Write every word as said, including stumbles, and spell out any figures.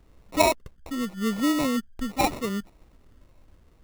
Tex is resuming possession